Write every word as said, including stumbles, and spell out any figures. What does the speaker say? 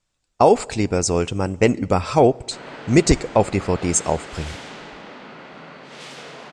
Aufkleber sollte man, wenn überhaupt, mittig auf D V Ds aufbringen.